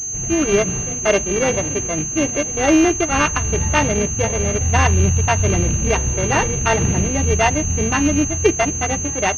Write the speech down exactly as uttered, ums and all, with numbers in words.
Juliet para que luego se concede realmente va a aceptar la energía regenerable, en este caso la energía solar, a las familias rurales que más lo necesitan para superar